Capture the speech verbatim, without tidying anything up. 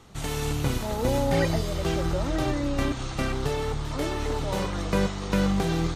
Oh, ayan na siya guys. Ayan siya guys.